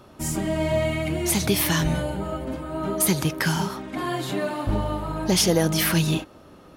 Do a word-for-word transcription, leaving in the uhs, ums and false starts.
Celle des femmes, celle des corps, la chaleur du foyer.